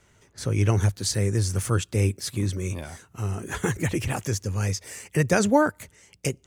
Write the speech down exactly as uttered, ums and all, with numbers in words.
So you don't have to say, this is the first date, excuse me. Yeah. Uh, I've got to get out this device. And it does work. It